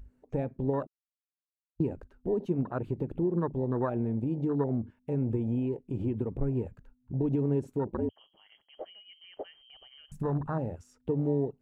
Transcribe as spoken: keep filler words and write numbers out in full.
теплооб'єкт, потім архітектурно-планувальним відділом ен де і «Гідропроєкт», будівництво при АЕС. Тому